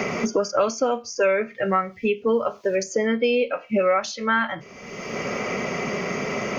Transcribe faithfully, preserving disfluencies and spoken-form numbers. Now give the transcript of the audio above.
This was also observed among people of the vicinity of Hiroshima and